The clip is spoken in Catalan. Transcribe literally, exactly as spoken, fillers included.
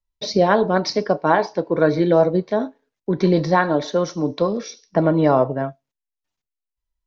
espacial van ser capaç de corregir l'òrbita utilitzant els seus motors de maniobra.